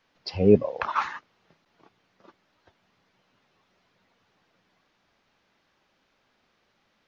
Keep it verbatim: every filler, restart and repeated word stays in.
table